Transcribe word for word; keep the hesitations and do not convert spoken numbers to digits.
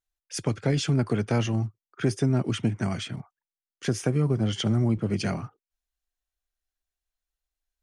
Spotkali się na korytarzu. Krystyna uśmiechnęła się. Przedstawiła go narzeczonemu i powiedziała: